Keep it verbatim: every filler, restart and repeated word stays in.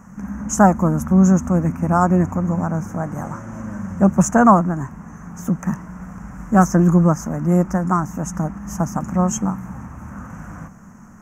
Šta je ko zaslužio, što je neki radio, neko odgovara za svoja djela. Je li pošteno od mene? Super. Ja sam izgubila svoje dijete, znam sve šta, šta sam prošla.